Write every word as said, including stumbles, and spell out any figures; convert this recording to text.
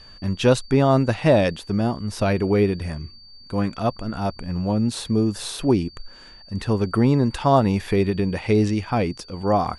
and just beyond the hedge the mountainside awaited him, going up and up in one smooth sweep until the green and tawny faded into hazy heights of rock.